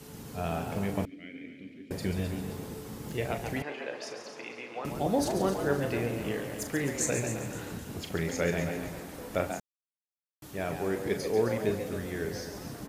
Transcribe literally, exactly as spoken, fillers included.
Uh, can we have one to tune in? Yeah, three hundred episodes of Baby. One, almost one for every day of the year. It's pretty exciting. It's pretty exciting. That's, yeah, we're, it's already been three years.